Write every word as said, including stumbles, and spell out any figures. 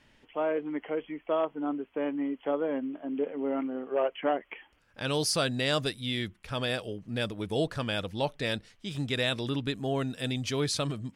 Players and the coaching staff and understanding each other, and, and we're on the right track. And also now that you've come out, or now that we've all come out of lockdown, you can get out a little bit more and, and enjoy some of